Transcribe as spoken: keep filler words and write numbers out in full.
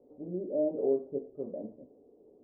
flea and or tick prevention.